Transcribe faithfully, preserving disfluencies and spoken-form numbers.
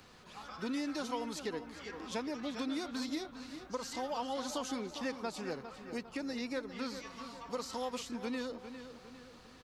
дүниені де сұрауымыз керек. Және бұл дүние бізге бір сауап амал жасау үшін келетін нәрселер. Өйткені егер біз бір сауап үшін дүние